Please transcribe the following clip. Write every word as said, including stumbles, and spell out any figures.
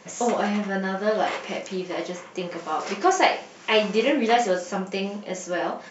oh I have another like pet peeve that I just think about because like I didn't realise it was something as well